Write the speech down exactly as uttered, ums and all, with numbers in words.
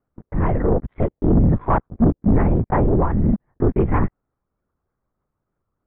ถ่ายรูปเช็คอินฮอตฮิตในไต้หวันดูสิคะ